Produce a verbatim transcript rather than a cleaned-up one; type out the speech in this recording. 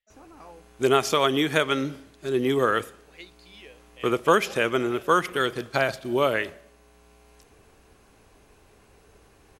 Then I saw a new heaven and a new earth, for the first heaven and the first earth had passed away,